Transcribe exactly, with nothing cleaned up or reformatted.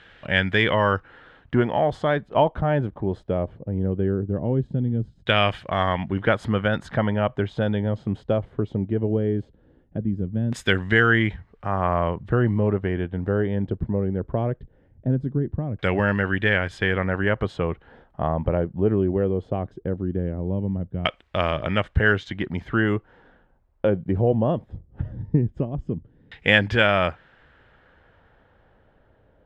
and they are doing all sides, all kinds of cool stuff. Uh, you know, they're they're always sending us stuff. Um, we've got some events coming up. They're sending us some stuff for some giveaways at these events. They're very uh, very motivated and very into promoting their product, and it's a great product. I wear them every day. I say it on every episode, um, but I literally wear those socks every day. I love them. I've got uh, enough pairs to get me through uh, the whole month. It's awesome. And uh,